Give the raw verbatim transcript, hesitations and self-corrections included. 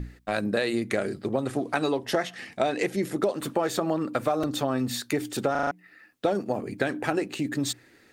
And there you go, the wonderful Analog Trash. And if you've forgotten to buy someone a Valentine's gift today, don't worry, don't panic. You can